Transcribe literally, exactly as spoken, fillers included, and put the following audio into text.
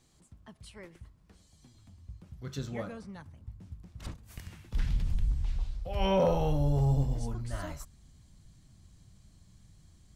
of truth. Which is Here what? Here goes nothing. Oh, nice. So